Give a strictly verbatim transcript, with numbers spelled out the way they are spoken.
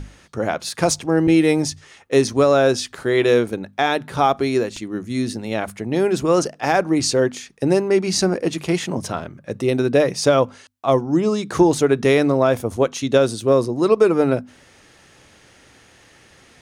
perhaps customer meetings, as well as creative and ad copy that she reviews in the afternoon, as well as ad research, and then maybe some educational time at the end of the day. So a really cool sort of day in the life of what she does, as well as a little bit of an